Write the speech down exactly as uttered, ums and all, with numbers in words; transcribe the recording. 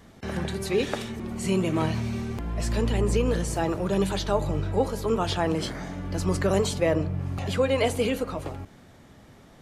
Wo tut's weh? Sehen wir mal. Es könnte ein Sehnenriss sein oder eine Verstauchung. Bruch ist unwahrscheinlich. Das muss geröntgt werden. Ich hole den Erste-Hilfe-Koffer.